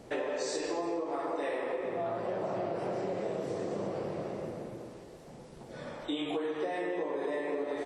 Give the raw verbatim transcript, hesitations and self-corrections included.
Secondo Matteo. In quel tempo, vedendo